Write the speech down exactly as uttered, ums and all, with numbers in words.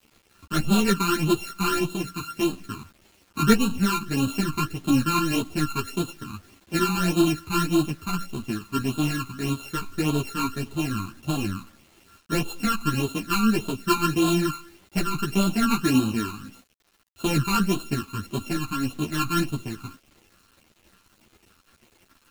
As well as on historical suspension, didn't help them simply to condemn their corporate system in a way that is causing the hostages who began to be creating self-repayment. What's happened is that Congress is human beings having to do better human beings. So budget surplus will sometimes be identical.